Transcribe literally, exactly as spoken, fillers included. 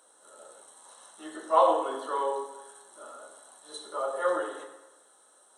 Uh, you could probably throw uh, just about every